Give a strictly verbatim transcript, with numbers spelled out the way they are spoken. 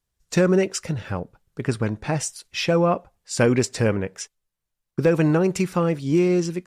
Terminix can help because when pests show up, so does Terminix. With over ninety-five years of